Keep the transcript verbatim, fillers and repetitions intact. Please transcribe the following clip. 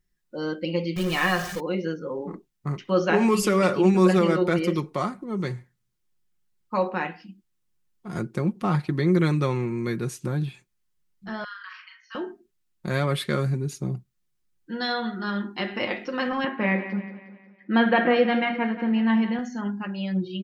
uh, tem que adivinhar as coisas, ou Ah, tipo, usar O museu ficha é, o química para museu é perto resolver. do parque, meu bem? Qual parque? Ah, tem um parque bem grandão no meio da cidade. Ah, não? É, eu acho que é a Redenção. Não, não. É perto, mas não é perto. Mas dá pra ir da minha casa também na Redenção, caminhandinho.